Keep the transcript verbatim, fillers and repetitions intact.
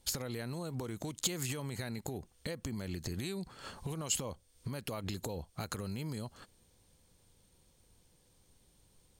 Αυστραλιανού Εμπορικού και Βιομηχανικού Επιμελητηρίου, γνωστό με το αγγλικό ακρονίμιο